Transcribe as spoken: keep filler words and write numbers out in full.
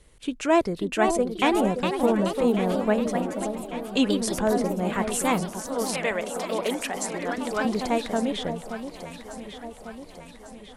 She dreaded addressing any of her former female acquaintances, even supposing they had sense, or spirit, or interest enough to undertake her mission.